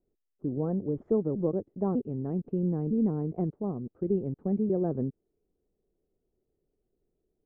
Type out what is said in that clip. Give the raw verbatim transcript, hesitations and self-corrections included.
to one with Silver Bullet Die in nineteen ninety-nine and Plum Pretty in twenty eleven.